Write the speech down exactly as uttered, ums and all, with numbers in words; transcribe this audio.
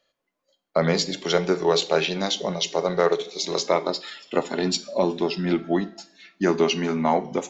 A més, disposem de dues pàgines on es poden veure totes les dades referents al dos mil vuit i al dos mil nou de